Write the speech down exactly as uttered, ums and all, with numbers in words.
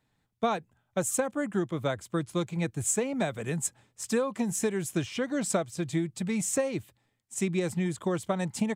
But a separate group of experts looking at the same evidence still considers the sugar substitute to be safe. C B S News correspondent Tina